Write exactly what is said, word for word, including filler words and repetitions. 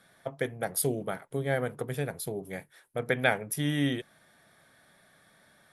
มันเป็นหนังซูมอะพูดง่ายๆมันก็ไม่ใช่หนังซูมไงมันเป็นหนังที่